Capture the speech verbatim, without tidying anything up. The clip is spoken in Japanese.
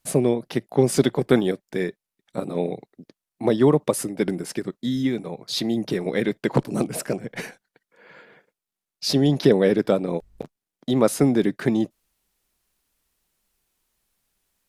その結婚することによって、あの、まあ、ヨーロッパ住んでるんですけど、イーユー の市民権を得るってことなんですかね。市民権を得ると、あの、今住んでる国